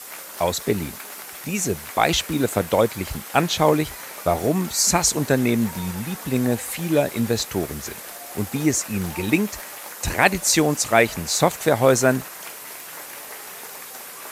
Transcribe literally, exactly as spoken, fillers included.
aus Berlin. Diese Beispiele verdeutlichen anschaulich, warum SaaS-Unternehmen die Lieblinge vieler Investoren sind und wie es ihnen gelingt, traditionsreichen Softwarehäusern